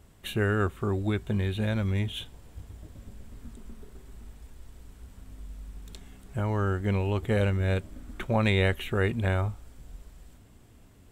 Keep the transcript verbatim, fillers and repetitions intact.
There for whipping his enemies. Now we're going to look at him at twenty X right now.